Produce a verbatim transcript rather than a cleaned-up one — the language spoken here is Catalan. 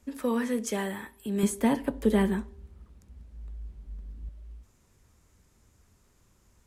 Fou assetjada i més tard capturada.